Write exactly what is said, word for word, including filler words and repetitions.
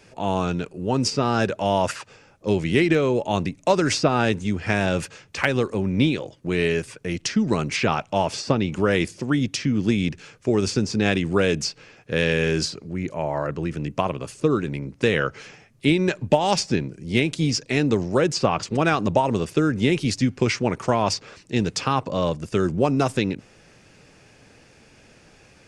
On one side off Oviedo. On the other side, you have Tyler O'Neill with a two-run shot off Sonny Gray, three two lead for the Cincinnati Reds as we are, I believe, in the bottom of the third inning there. In Boston, Yankees and the Red Sox, one out in the bottom of the third. Yankees do push one across in the top of the third, one nothing.